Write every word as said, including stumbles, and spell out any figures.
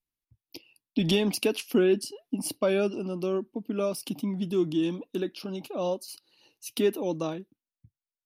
The game's catchphrase inspired another popular skating video game, Electronic Arts' Skate or Die.